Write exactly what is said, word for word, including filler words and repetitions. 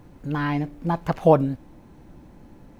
นายณัฐพล